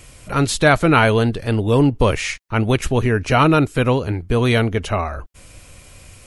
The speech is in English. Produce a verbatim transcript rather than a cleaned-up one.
on Staffen Island and Lone Bush, on which we'll hear John on fiddle and Billy on guitar.